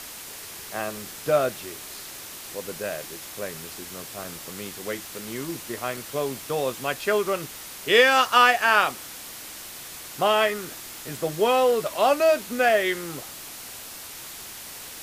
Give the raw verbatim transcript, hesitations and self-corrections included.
and dirges for the dead. It's plain this is no time for me to wait for news behind closed doors. My children, here I am. Mine is the world-honored name